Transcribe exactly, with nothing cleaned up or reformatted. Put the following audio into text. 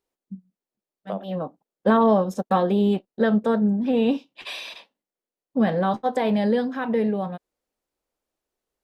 มคันรับ มีแบบเล่า story เริ่มต้นให้ เหมือนเราเข้าใจเนื้อเรื่องภาพโดยรวม แล้ว